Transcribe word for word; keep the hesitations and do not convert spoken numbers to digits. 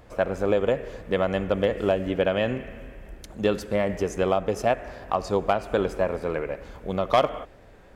les Terres de l'Ebre demanem també l'alliberament dels peatges de l'A P set al seu pas per les Terres de l'Ebre. Un acord